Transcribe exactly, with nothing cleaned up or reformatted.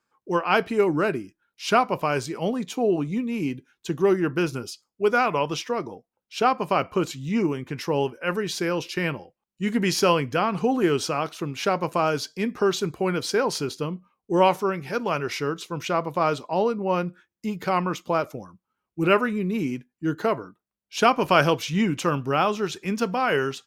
or I P O ready, Shopify is the only tool you need to grow your business without all the struggle. Shopify puts you in control of every sales channel. You could be selling Don Julio socks from Shopify's in-person point-of-sale system or offering headliner shirts from Shopify's all-in-one e-commerce platform. Whatever you need, you're covered. Shopify helps you turn browsers into buyers